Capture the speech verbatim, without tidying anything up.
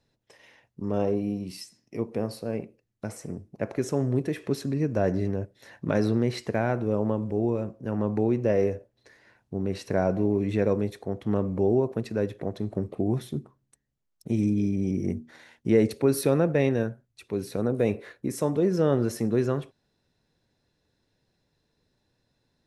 Mas eu penso aí, assim, é porque são muitas possibilidades, né? Mas o mestrado é uma boa, é uma boa ideia. O mestrado geralmente conta uma boa quantidade de pontos em concurso e, e aí te posiciona bem, né? Te posiciona bem. E são dois anos, assim, dois anos